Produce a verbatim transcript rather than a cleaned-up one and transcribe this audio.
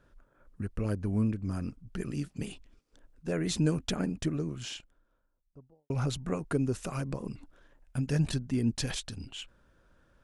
replied the wounded man. "Believe me, there is no time to lose. The ball has broken the thigh bone and entered the intestines.